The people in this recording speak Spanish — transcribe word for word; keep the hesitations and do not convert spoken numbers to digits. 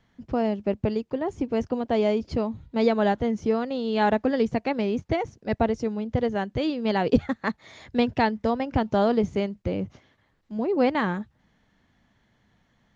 Poder ver películas y pues como te había dicho, me llamó la atención y ahora con la lista que me diste me pareció muy interesante y me la vi. Me encantó, me encantó Adolescente. Muy buena.